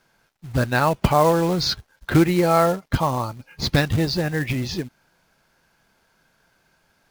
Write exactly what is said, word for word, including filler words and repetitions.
The now powerless Khudayar Khan spent his energies in